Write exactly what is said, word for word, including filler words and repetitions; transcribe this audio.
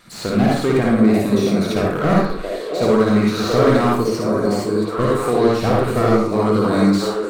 So next week I'm going to be finishing this chapter up. So we're going to be starting off with some of this book four, chapter five, Lord of the Rings.